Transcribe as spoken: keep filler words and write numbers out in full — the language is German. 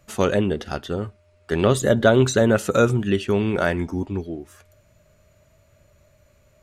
vollendet hatte, genoss er dank seiner Veröffentlichungen einen guten Ruf.